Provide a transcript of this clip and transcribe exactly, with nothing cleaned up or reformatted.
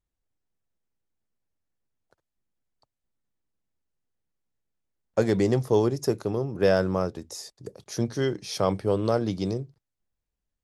Aga benim favori takımım Real Madrid. Ya çünkü Şampiyonlar Ligi'nin